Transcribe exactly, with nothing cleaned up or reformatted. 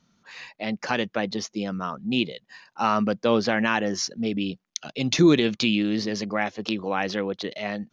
and cut it by just the amount needed. Um, but those are not as maybe uh, intuitive to use as a graphic equalizer, which and